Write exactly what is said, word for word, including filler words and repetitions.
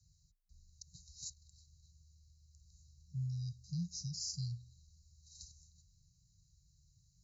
Найти часы.